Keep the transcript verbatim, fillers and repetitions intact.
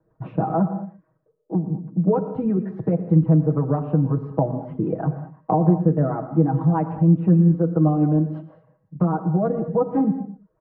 What do you expect in terms of a Russian response here? Obviously, there are, you know, high tensions at the moment, but what is, what's